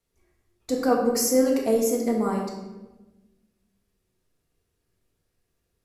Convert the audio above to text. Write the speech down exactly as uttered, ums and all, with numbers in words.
to carboxylic acid amide.